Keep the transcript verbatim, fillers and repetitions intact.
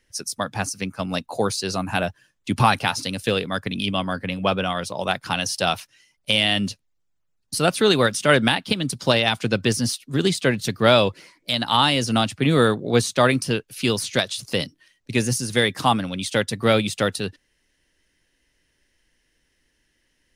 at Smart Passive Income, like courses on how to do podcasting, affiliate marketing, email marketing, webinars, all that kind of stuff. And so that's really where it started. Matt came into play after the business really started to grow. And I, as an entrepreneur, was starting to feel stretched thin, because this is very common. When you start to grow, you start to